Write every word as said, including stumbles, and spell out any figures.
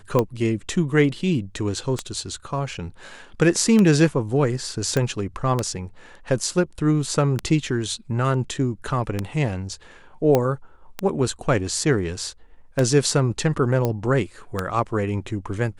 Cope gave too great heed to his hostess's caution, but it seemed as if a voice, essentially promising, had slipped through some teacher's none too competent hands, or, what was quite as serious, as if some temperamental brake were operating to prevent